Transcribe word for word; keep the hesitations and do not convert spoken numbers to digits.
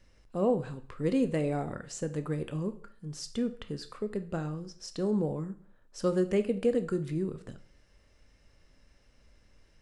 "Oh, how pretty they are!" said the great Oak, and stooped his crooked boughs still more, so that they could get a good view of them.